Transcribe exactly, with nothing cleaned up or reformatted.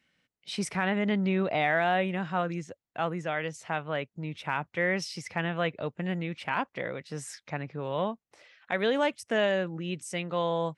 She's kind of in a new era, you know how these all these artists have, like, new chapters? She's kind of, like, opened a new chapter, which is kinda cool. I really liked the lead single